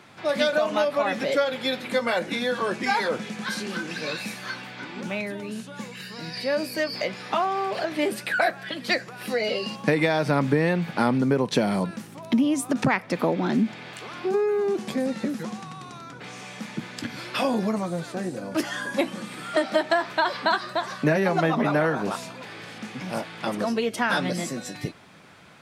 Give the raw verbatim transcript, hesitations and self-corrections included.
Like, I don't know if I need to try to get it to come out here or here. Jesus. Mary and Joseph and all of his carpenter friends. Hey, guys, I'm Ben. I'm the middle child. And he's the practical one. Okay, here we go. Oh, what am I going to say, though? Now y'all made me nervous. I, I'm it's going to be a time, I'm isn't a it? Sensitive.